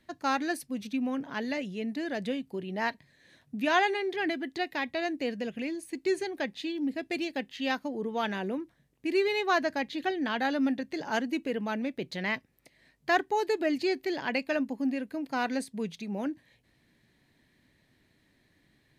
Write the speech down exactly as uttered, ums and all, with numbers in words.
Carlos புஜ்டிமோன் அல்ல என்று ரஜோய் கூறினார். வியாழனன்று நடைபெற்ற கேட்டலன் தேர்தல்களில் சிட்டிசன் கட்சி மிகப்பெரிய கட்சியாக உருவானாலும் பிரிவினைவாத கட்சிகள் நாடாளுமன்றத்தில் அறுதி பெரும்பான்மை பெற்றன. தற்போது பெல்ஜியத்தில் அடைக்கலம் புகுந்திருக்கும் கார்லஸ் புஜ்டிமோன்